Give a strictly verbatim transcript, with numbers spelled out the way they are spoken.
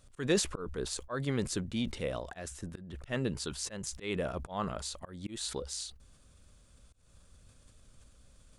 For this purpose, arguments of detail as to the dependence of sense data upon us are useless.